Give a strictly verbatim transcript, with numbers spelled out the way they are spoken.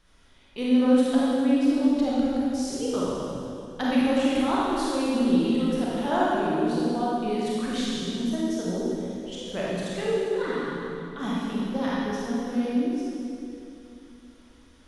in the most unreasonable temper conceivable, and because she can't persuade me to accept her views of what is Christian and sensible, she threatens to go mad. I think that was her phrase.